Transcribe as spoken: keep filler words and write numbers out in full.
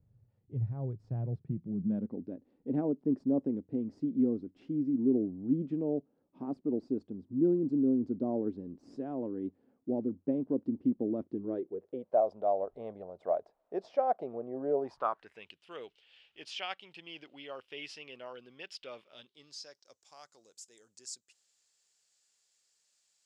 in how it saddles people with medical debt, in how it thinks nothing of paying C E Os of cheesy little regional hospital systems millions and millions of dollars in salary while they're bankrupting people left and right with eight thousand dollars ambulance rides. It's shocking when you really stop to think it through. It's shocking to me that we are facing and are in the midst of an insect apocalypse. They are disappearing.